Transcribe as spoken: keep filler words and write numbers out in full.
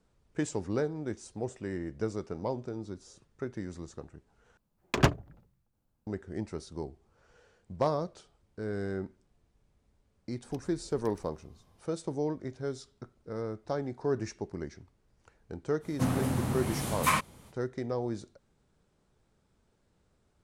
Piece of land, it's mostly desert and mountains, it's a pretty useless country. Economic interests go. But uh, it fulfills several functions. First of all, it has a, a tiny Kurdish population. And Turkey is playing the Kurdish card. Turkey now is